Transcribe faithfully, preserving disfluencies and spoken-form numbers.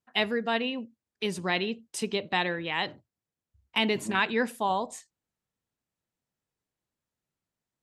everybody is ready to get better yet. And it's not your fault.